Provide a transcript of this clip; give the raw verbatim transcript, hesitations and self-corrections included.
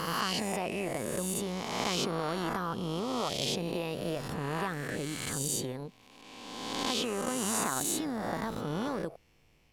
发生在日本东京，但是挪移到你我的身边也同样可以成行。但是关于小静和他朋友的